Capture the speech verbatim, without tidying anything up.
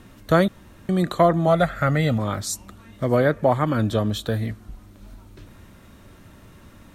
تا این این کار مال همه ما است و باید با هم انجامش دهیم.